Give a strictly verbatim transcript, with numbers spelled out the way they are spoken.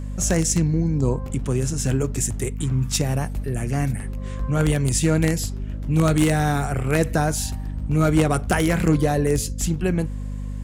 a ese mundo y podías hacer lo que se te hinchara la gana. No había misiones, no había retas, no había batallas royales, simplemente